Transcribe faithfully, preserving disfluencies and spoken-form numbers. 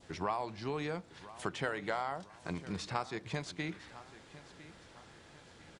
Raul Julia for Terry Garr and Nastasia Kinski.